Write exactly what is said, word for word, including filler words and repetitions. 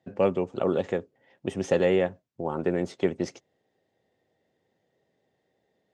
برضه في الأول والآخر مش مثالية وعندنا insecurities